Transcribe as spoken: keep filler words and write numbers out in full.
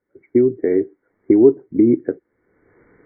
a few days he would be at